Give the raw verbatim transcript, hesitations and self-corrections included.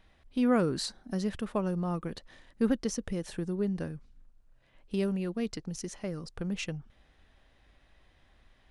He rose, as if to follow Margaret, who had disappeared through the window. He only awaited Missus Hale's permission.